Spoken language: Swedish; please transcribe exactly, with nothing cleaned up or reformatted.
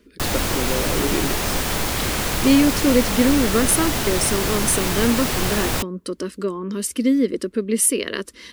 experterna vad är rimligt. Det är ju otroligt grova saker som avsändaren bakom det här kontot Afghan har skrivit och publicerat.